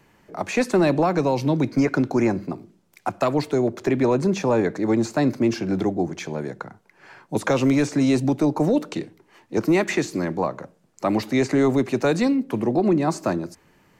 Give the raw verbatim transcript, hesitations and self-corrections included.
Общественное благо должно быть неконкурентным. От того, что его потребил один человек, его не станет меньше для другого человека. Вот, скажем, если есть бутылка водки, это не общественное благо. Потому что если ее выпьет один, то другому не останется.